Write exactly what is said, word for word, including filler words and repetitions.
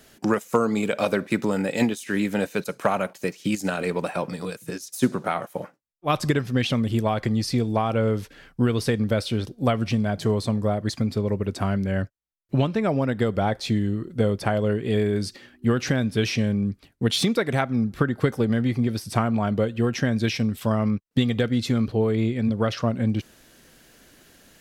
refer me to other people in the industry, even if it's a product that he's not able to help me with, is super powerful. Lots of good information on the H E L O C, and you see a lot of real estate investors leveraging that tool. So I'm glad we spent a little bit of time there. One thing I want to go back to, though, Tyler, is your transition, which seems like it happened pretty quickly. Maybe you can give us the timeline, but your transition from being a W two employee in the restaurant industry